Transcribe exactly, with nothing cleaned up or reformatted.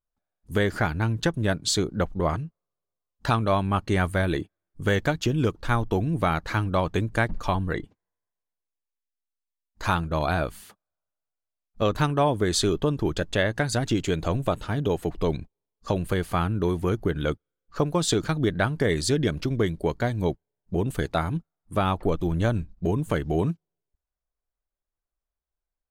về khả năng chấp nhận sự độc đoán, thang đo Machiavelli về các chiến lược thao túng và thang đo tính cách Comrie. Thang đo F. Ở thang đo về sự tuân thủ chặt chẽ các giá trị truyền thống và thái độ phục tùng, không phê phán đối với quyền lực, không có sự khác biệt đáng kể giữa điểm trung bình của cai ngục bốn phẩy tám và của tù nhân bốn phẩy bốn.